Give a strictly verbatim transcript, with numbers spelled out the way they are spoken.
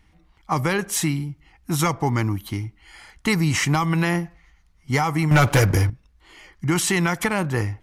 A velcí zapomenuti. Ty víš na mne, já vím na tebe. Kdo si nakrade